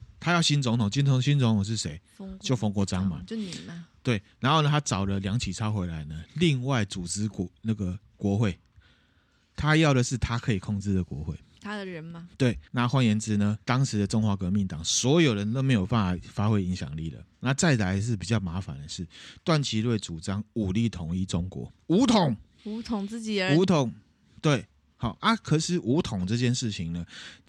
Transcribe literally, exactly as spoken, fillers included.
他要新总统，今天新总统是谁？就冯国璋嘛，就你嘛。对，然后呢，他找了梁启超回来呢，另外组织国那个国会，他要的是他可以控制的国会。他的人吗？对，那换言之呢，当时的中华革命党所有人都没有办法发挥影响力了。那再来是比较麻烦的是，段祺瑞主张武力统一中国，武统，武统自己人，武统，对，好啊。可是武统这件事情呢，